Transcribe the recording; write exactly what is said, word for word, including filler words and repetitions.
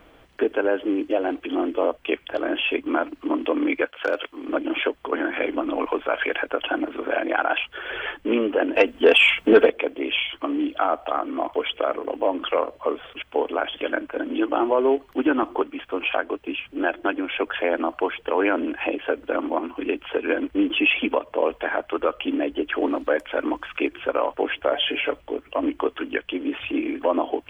kötelezni jelen pillanatban a képtelenség, mert mondom még egyszer, nagyon sok olyan hely van, ahol hozzáférhetetlen ez az eljárás. Minden egyes növekedés, ami átállna a postáról a bankra, az spórlást jelentene nyilvánvaló. Ugyanakkor biztonságot is, mert nagyon sok helyen a posta olyan helyzetben van, hogy egyszerűen nincs is hivatal, tehát oda kimegy egy hónapban egyszer, max. Kétszer a postás, és akkor amikor tudja, kiviszi, van ahol